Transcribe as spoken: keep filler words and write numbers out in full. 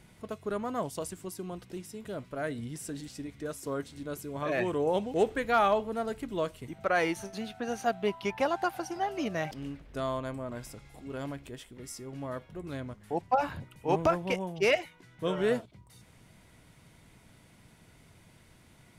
Contra Kurama não, só se fosse o Manto Tensengan. Pra isso a gente teria que ter a sorte de nascer um Hagoromo é. ou pegar algo na Lucky Block. E pra isso a gente precisa saber o que, que ela tá fazendo ali, né? Então, né, mano, essa Kurama aqui acho que vai ser o maior problema. Opa, opa, vamos, vamos, que? Vamos, vamos. Vamos ver?